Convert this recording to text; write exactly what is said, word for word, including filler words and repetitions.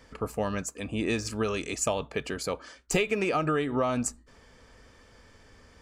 performance, and he is really a solid pitcher. So taking the under eight runs.